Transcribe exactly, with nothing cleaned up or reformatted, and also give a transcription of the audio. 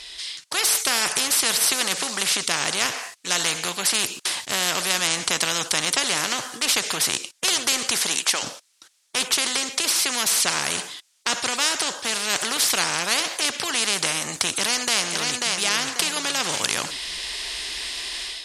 Questa inserzione pubblicitaria, la leggo così, eh, ovviamente tradotta in italiano, dice così: il dentifricio, eccellentissimo assai, approvato per lustrare e pulire i denti, rendendoli bianchi come l'avorio.